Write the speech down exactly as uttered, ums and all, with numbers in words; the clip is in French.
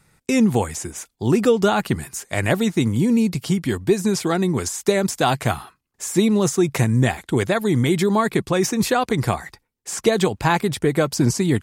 Invoices, legal documents, and everything you need to keep your business running with Stamps dot com. Seamlessly connect with every major marketplace and shopping cart. Schedule package pickups and see your